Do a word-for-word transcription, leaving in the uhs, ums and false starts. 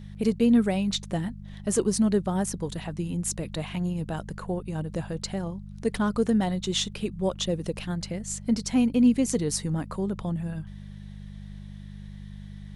It had been arranged that, as it was not advisable to have the inspector hanging about the courtyard of the hotel, the clerk or the manager should keep watch over the Countess and detain any visitors who might call upon her.